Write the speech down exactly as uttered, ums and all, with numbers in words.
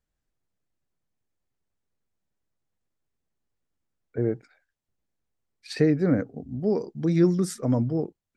Evet. Şey değil mi? Bu bu yıldız ama bu